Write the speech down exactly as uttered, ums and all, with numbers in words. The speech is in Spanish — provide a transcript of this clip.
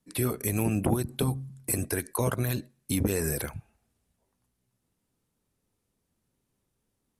Se convirtió en un dueto entre Cornell y Vedder.